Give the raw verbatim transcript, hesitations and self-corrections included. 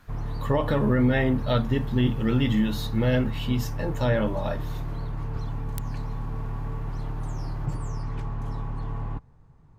Crocker remained a deeply religious man his entire life.